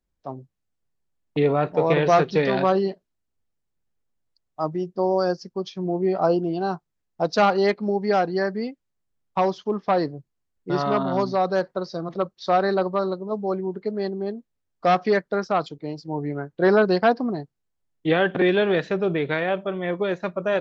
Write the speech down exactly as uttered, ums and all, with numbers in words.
हूँ। ये बात तो और खैर सच बाकी है तो यार। भाई अभी तो ऐसी कुछ मूवी आई नहीं है ना। अच्छा, एक मूवी आ रही है अभी, हाउसफुल फाइव। इसमें बहुत हाँ ज्यादा एक्टर्स हैं, मतलब सारे लगभग लगभग बॉलीवुड के मेन मेन काफी एक्टर्स आ चुके हैं इस मूवी में। ट्रेलर देखा है तुमने? यार ट्रेलर वैसे तो देखा है यार, पर मेरे को ऐसा पता है